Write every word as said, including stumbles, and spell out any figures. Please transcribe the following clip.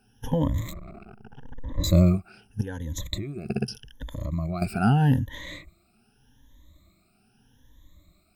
poem. So, the audience of two, that is uh, my wife and I, and